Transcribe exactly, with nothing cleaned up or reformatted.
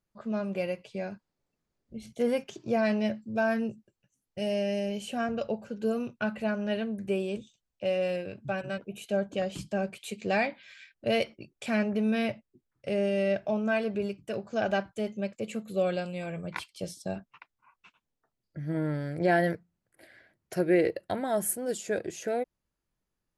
okumam gerekiyor. Üstelik yani ben e, şu anda okuduğum akranlarım değil. E, benden üç dört yaş daha küçükler ve kendimi e, onlarla birlikte okula adapte etmekte çok zorlanıyorum açıkçası. Hmm, yani tabii ama aslında şu şöyle